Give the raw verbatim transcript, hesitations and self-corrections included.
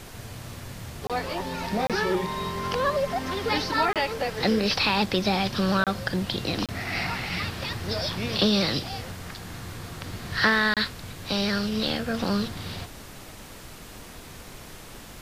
I'm just happy that I can walk again. And I am never going